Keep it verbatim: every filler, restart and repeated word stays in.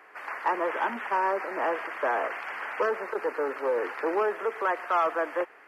and as untied and as the stars. Well, just look at those words. The words look like Carl Van Vechten.